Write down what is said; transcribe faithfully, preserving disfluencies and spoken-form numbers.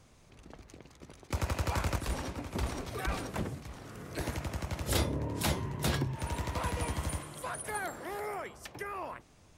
Motherfucker! Oh, he's gone!